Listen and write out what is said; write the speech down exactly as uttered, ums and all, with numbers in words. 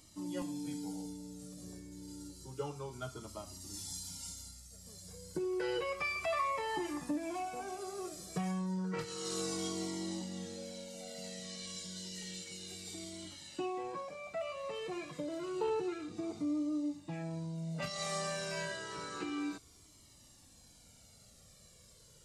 Some young people who don't know nothing about the blues.